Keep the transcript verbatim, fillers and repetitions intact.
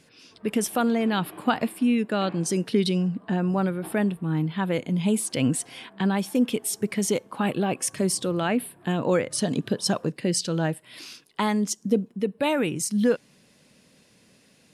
Because funnily enough, quite a few gardens, including um, one of a friend of mine, have it in Hastings. And I think it's because it quite likes coastal life, uh, or it certainly puts up with coastal life. And the, the berries look